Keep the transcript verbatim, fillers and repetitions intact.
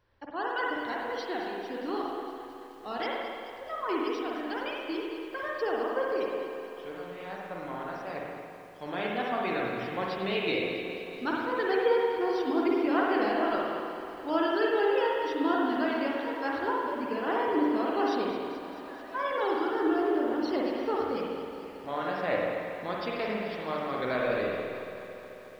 بارا من دقت میشنوید. چطور؟ آره؟ نمایدی شاگردان نیستی؟ دارم جواب بده. چرا می هستم مانا سر؟ خب من این نفهمیدم شما چی میگه؟ مقصد من که از شما بسیار دلارا وارزوی مالی است که شما از نگاه لیاقت و اخلاق با دیگران مثال باشید. این موضوع هم رای دوران شریک ساخته. مانا خیر، ما چه کردیم که شما از ما گله دارید؟